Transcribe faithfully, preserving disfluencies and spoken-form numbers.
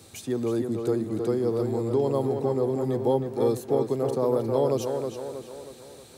Pështjellë dhe i kujtoj, i kujtoj edhe mundona më konë edhe unë një bom spokën është edhe nonësh.